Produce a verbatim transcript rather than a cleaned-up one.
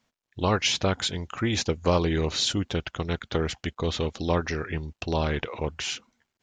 Large stacks increase the value of suited connectors because of larger implied odds.